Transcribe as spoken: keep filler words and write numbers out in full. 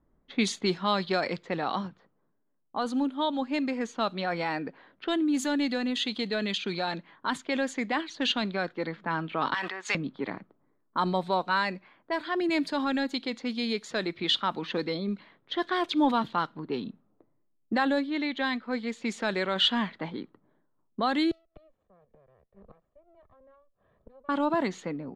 چیستی‌ها یا اطلاعات. آزمون‌ها مهم به حساب می‌آیند چون میزان دانشی که دانشجویان از کلاس درسشان یاد گرفتند را اندازه می‌گیرد. اما واقعاً در همین امتحاناتی که طی یک سال پیش قبول شده ایم چقدر موفق بوده ایم؟ دلایل جنگ‌های سی ساله را شرح دهید. ماری برابر سن او